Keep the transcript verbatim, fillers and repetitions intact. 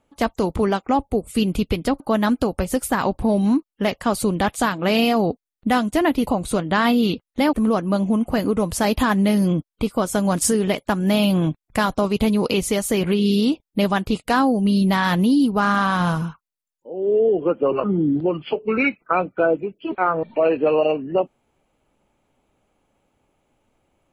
จับตัวผู้ลักลอบปลูกฝิ่นที่เป็นเจ้าก็นำตัวไปศึกษาอบรมและเข้าศูนย์ดัดสร้างแล้วดังเจ้าหน้าที่ของส่วนได้แล้วตำรวจเมืองหุ้นแขวงอุดมไซทานหนึ่งที่ขอสงวนชื่อและตำแหน่งกล่าวต่อวิทยุเอเชียเสรีในวันที่เก้ามีนานี้ว่าโอ้ก็จะละบนสุกลิกทางไกลที่ทางไปกันแล้ว